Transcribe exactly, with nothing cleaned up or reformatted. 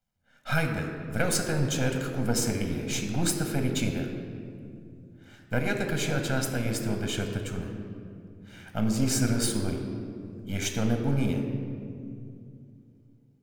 Haide, vreau să te încerc cu veselie și gustă fericirea. Dar iată că și aceasta este o deșertăciune. Am zis râsului, ești o nebunie.